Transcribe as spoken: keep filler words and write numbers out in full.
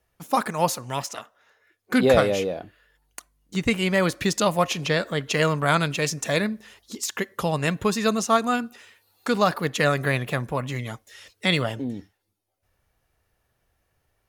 A fucking awesome roster. Good yeah, coach. Yeah, yeah, yeah. You think Ime was pissed off watching J- like Jaylen Brown and Jason Tatum calling them pussies on the sideline? Good luck with Jalen Green and Kevin Porter Junior Anyway, mm.